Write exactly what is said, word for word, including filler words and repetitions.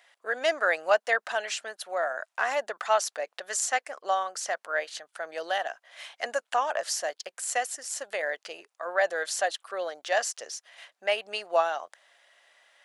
Remembering what their punishments were, I had the prospect of a second-long separation from Yoletta, and the thought of such excessive severity, or rather of such cruel injustice, made me wild.